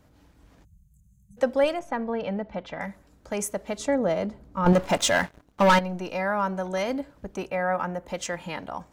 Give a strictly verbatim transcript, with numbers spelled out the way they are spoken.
The blade assembly in the pitcher, place the pitcher lid on the pitcher, aligning the arrow on the lid with the arrow on the pitcher handle.